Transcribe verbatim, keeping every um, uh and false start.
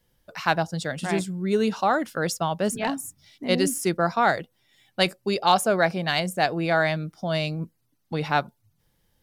have health insurance, which right. is really hard for a small business. Yeah, it, it is. is super hard. Like we also recognize that we are employing, we have